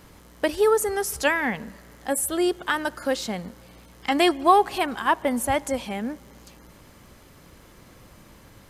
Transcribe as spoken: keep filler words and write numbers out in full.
But he was in the stern, asleep on the cushion, and they woke him up and said to him,